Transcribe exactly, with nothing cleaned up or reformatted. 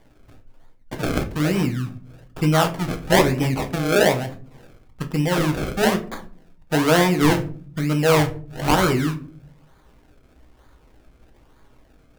The Marines do not support against the war, but the more you support, the longer and the more value